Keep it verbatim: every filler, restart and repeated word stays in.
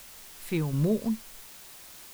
Feromon